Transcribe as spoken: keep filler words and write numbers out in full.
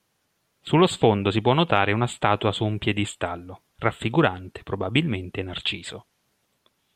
Sullo sfondo si può notare una statua su un piedistallo, raffigurante probabilmente Narciso.